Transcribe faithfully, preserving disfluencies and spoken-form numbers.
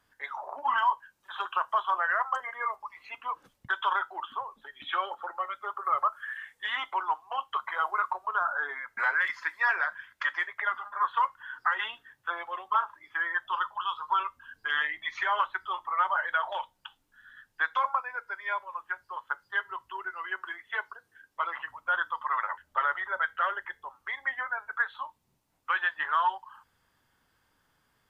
En julio hizo el traspaso a la gran mayoría de los municipios de estos recursos, se inició formalmente el programa, y por los montos que algunas comunas, eh, la ley señala que tienen que ir a tener razón, ahí se demoró más y se, estos recursos se fueron eh, iniciados, ¿cierto?, el programa en agosto. De todas maneras teníamos, ¿no es cierto?, septiembre, octubre, noviembre y diciembre para ejecutar estos programas. Para mí es lamentable que estos mil millones de pesos no hayan llegado